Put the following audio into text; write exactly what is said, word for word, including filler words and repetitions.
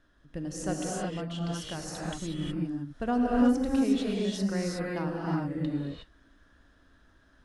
been a subject of much discussed between them, but on the present occasion Miss Grey would not allow her to do it.